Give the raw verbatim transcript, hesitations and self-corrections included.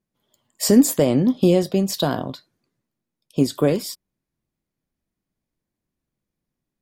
Since then he has been styled His Grace